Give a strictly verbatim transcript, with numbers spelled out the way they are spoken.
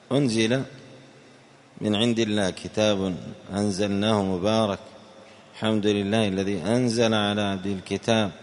أنزل من عند الله كتاب أنزلناه مبارك الحمد لله الذي أنزل على عبده الكتاب